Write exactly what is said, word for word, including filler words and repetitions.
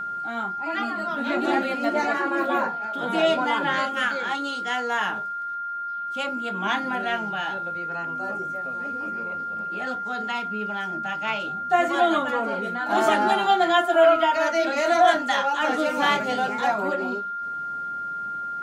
Today naranga ani kala. Kem man marang ba. Lebih berang. Yel kondai bi berang takai. Tadi lo lo. Usah kuni mana ngasar orang dah. Kau dah. Aku saja lo aku ni.